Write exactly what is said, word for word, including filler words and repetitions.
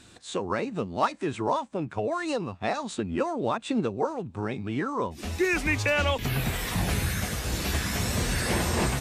So Raven, life is rough and Corey in the house and you're watching the world premiere of Disney Channel.